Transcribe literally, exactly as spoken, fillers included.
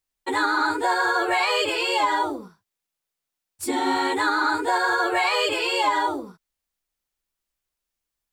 Turn on the radio. Turn on the radio.